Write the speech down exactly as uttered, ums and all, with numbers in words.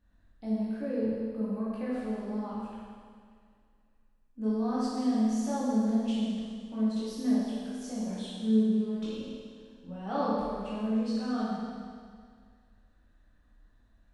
and the crew go more carefully aloft. The lost man is seldom mentioned, or is dismissed with the sailor's rude eulogy, "Well, poor George is gone!"